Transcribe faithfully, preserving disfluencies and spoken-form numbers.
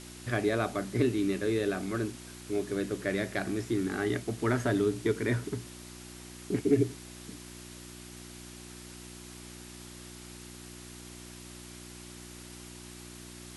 dejaría la parte del dinero y del amor, como que me tocaría quedarme sin nada, ya con pura salud, yo creo.